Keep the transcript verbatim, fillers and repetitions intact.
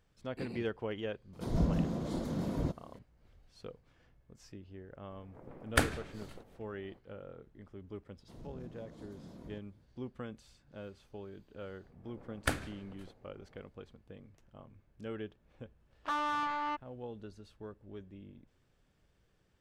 It's not going to be there quite yet, but it's planned. Um, so let's see here. Um, another question of four point eight uh, include blueprints as foliage actors. Again, blueprints as foliage, uh, blueprints being used by the schedule placement thing. Um, noted. How well does this work with the